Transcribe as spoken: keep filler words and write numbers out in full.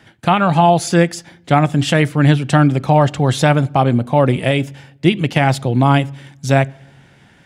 Connor Hall, sixth. Jonathan Schaefer in his return to the cars tore seventh. Bobby McCarty, eighth. Deep McCaskill, ninth. Zach